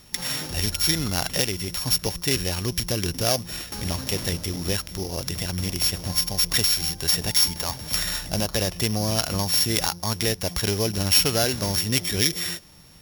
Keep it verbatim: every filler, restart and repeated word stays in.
La victime a, elle, été transportée vers l'hôpital de Tarbes. Une enquête a été ouverte pour déterminer les circonstances précises de cet accident. Un appel à témoins lancé à Anglet après le vol d'un cheval dans une écurie.